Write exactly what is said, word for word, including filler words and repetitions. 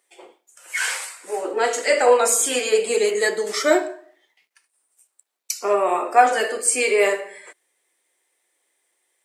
Вот, значит, это у нас серия гелей для душа. Каждая тут серия